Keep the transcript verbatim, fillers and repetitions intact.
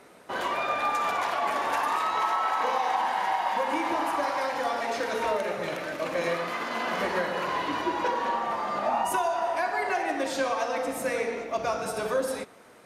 When he comes back out here, I'll make sure to throw it at him, okay? Okay, great. So, every night in the show, I like to say about this diversity.